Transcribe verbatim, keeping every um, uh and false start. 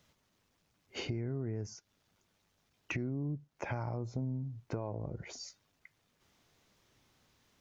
Here is two thousand dollars.